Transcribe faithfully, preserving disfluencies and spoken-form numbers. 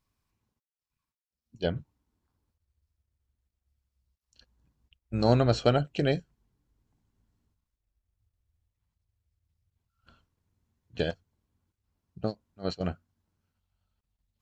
¿Ya? No, no me suena. ¿Quién es? Ya. No, no me suena.